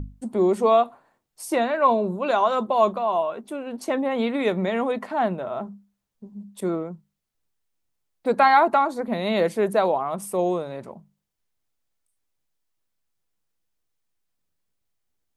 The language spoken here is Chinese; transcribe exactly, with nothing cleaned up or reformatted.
就比如说写那种无聊的报告，就是千篇一律，也没人会看的。就对，大家当时肯定也是在网上搜的那种。